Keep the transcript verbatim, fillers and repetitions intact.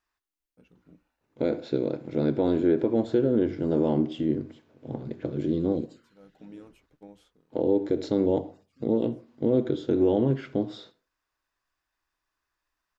Ouais, j'avoue. Ouais, c'est vrai. J'en ai pas, je l'ai pas pensé là, mais je viens d'avoir un petit, un petit un éclair de génie, non. Ça fait à combien, tu penses, euh, Oh, quatre cinq grands. Ouais, ouais, quatre cinq grands max, je pense.